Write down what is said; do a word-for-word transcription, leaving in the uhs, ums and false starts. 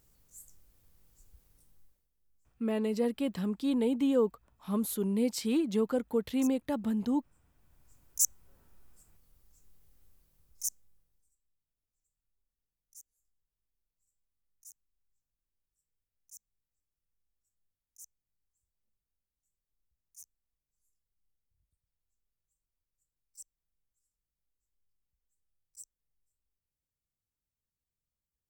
मैनेजरकेँ धमकी नहि दियौक। हम सुनने छी जे ओकर कोठरीमे एकटा बन्दूक